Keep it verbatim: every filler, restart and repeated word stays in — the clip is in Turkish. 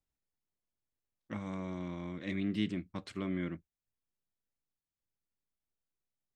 Aa, emin değilim, hatırlamıyorum.